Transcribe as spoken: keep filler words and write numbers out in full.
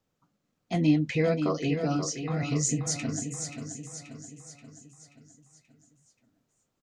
And the empirical egos are his instruments.